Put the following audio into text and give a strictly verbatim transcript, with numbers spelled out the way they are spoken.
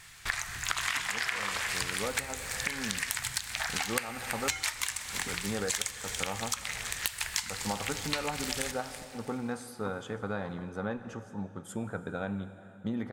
دلوقتي حاسس ان الزون عامل حضر والدنيا بقت وحشه بصراحه، بس ما اعتقدش ان انا لوحدي اللي شايف ده، حاسس ان كل الناس شايفه ده. يعني من زمان نشوف ام كلثوم كانت بتغني، مين اللي